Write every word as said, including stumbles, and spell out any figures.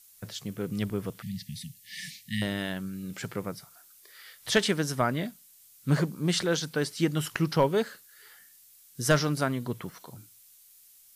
też nie były, nie były w odpowiedni sposób e, przeprowadzone. Trzecie wyzwanie, my, myślę, że to jest jedno z kluczowych, zarządzanie gotówką.